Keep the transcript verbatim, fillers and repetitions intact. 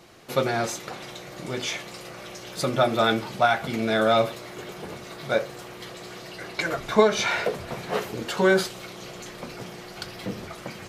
finesse, which sometimes I'm lacking thereof. But I'm gonna push and twist